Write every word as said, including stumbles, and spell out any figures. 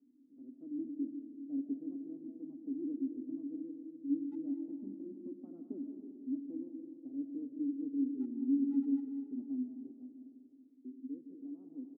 para estar limpia, para que todas sean mucho más seguras, con sus zonas verdes bien cuidadas. Es un proyecto para todos, no solo para esos ciento treinta y dos mil y pico que nos han votado. De ese trabajo